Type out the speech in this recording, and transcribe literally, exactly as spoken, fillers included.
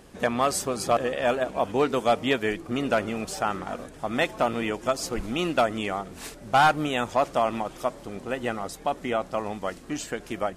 Az hozza el a boldogabb jövőt mindannyiunk számára. Ha megtanuljuk azt, hogy mindannyian bármilyen hatalmat kaptunk, legyen az papi hatalom, vagy püspöki, vagy